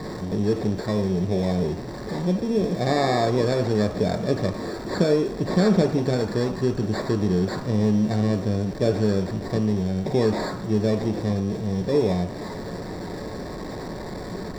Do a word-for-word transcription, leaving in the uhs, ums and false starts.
The written column in Hawaii. Ah, yeah, that was a rough job. Okay. So it sounds like you've got a great group of distributors, and I had the pleasure of attending a course with L G Chem and O W A S